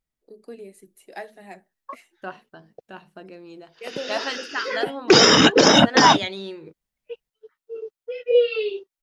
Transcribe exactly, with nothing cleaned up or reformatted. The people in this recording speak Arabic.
وكل يا ستي ألف هنا. تحفة تحفة جميلة. بجد والله. عارفة لسه عاملة لهم برضه، بس أنا يعني